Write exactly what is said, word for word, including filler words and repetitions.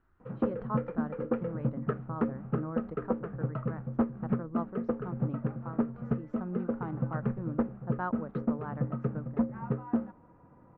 She had talked about it to Kinraid and her father in order to cover her regrets that her lover's company would probably see some new kind of harpoon about which the latter had spoken.